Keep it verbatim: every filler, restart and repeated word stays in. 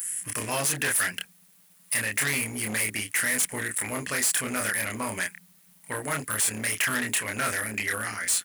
But the laws are different. In a dream, you may be transported from one place to another in a moment, or one person may turn into another under your eyes.